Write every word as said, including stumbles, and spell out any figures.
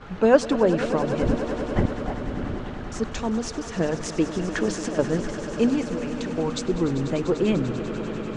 burst away from him. Sir Thomas was heard speaking to a servant in his way towards the room they were in.